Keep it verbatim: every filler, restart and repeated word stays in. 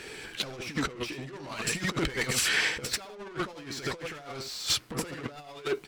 Tell us you coach in your mind. You could pick him. If Scott were to call you and say, Clay Travis, we're thinking about it,